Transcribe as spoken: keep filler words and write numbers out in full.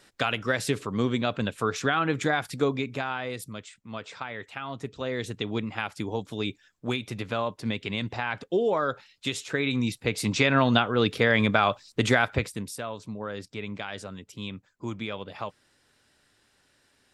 got aggressive for moving up in the first round of draft to go get guys, much, much higher talented players that they wouldn't have to hopefully wait to develop to make an impact, or just trading these picks in general, not really caring about the draft picks themselves, more as getting guys on the team who would be able to help